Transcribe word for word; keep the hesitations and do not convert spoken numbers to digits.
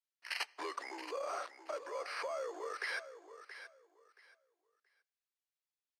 Look, Moolah, I brought fireworks.